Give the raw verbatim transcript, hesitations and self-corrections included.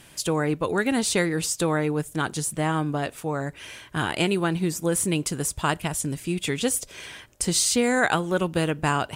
story, but we're going to share your story with not just them, but for uh, anyone who's listening to this podcast in the future, just to share a little bit about